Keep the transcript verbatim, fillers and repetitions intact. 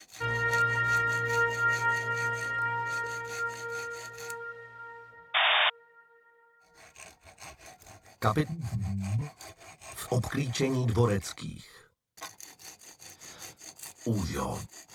Kapit... v obklíčení dvoreckých. Ujo.